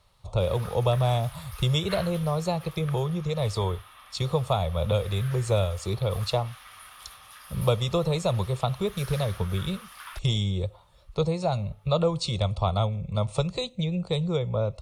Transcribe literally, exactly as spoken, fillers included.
Thời ông Obama thì Mỹ đã nên nói ra cái tuyên bố như thế này rồi, chứ không phải mà đợi đến bây giờ dưới thời ông Trump. Bởi vì tôi thấy rằng một cái phán quyết như thế này của Mỹ thì tôi thấy rằng nó đâu chỉ làm thỏa lòng, làm phấn khích những cái người mà